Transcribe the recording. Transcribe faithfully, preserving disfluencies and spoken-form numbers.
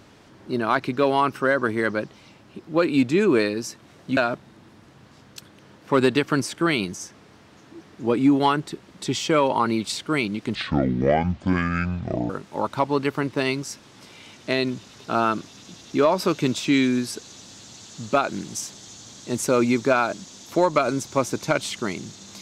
You know, I could go on forever here, but what you do is you up for the different screens what you want to show on each screen. You can show one thing or, or a couple of different things, and um, you also can choose buttons. And so you've got four buttons plus a touch screen.